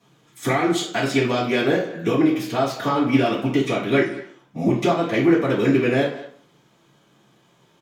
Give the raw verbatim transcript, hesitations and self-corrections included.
France அரசியல்வாதியான Dominic Strauss Khan மீதான குற்றச்சாட்டுகள் முற்றாக கைவிடப்பட வேண்டும் என